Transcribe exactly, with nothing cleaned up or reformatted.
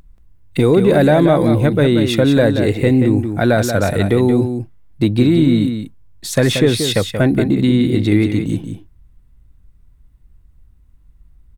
e wodi alama un heɓai collaje e hendu alasara e dow digiri celsius shappanɗe ɗiɗi e jeweɗiɗi.